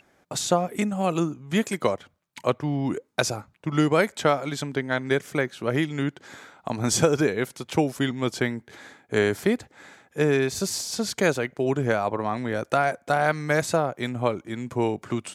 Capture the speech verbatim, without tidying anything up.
Og så er indholdet virkelig godt. Og du, altså, du løber ikke tør, ligesom dengang Netflix var helt nyt, og man sad der efter to film og tænkte, øh, fedt, øh, så, så skal jeg så ikke bruge det her abonnement mere. Der, der er masser af indhold inde på Pluto